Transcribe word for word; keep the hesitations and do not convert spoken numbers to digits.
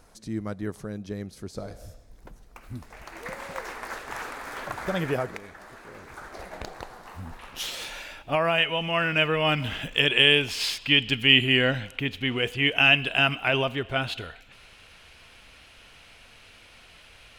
To you, my dear friend, James Forsyth. Can I give you a hug? All right, well, morning, everyone. It is good to be here, good to be with you, and um, I love your pastor.